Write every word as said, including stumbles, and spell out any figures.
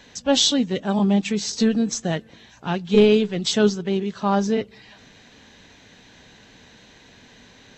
especially the elementary students that uh, gave and chose the baby closet.